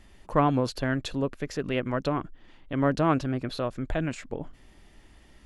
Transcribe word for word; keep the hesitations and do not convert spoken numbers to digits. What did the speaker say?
Cromwell's turned to look fixedly at Mordaunt, and Mordaunt to make himself impenetrable.